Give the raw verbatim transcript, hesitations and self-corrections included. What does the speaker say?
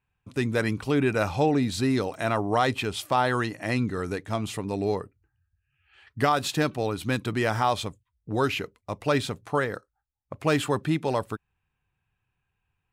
something that included a holy zeal and a righteous, fiery anger that comes from the Lord. God's temple is meant to be a house of worship, a place of prayer, a place where people are forgiven.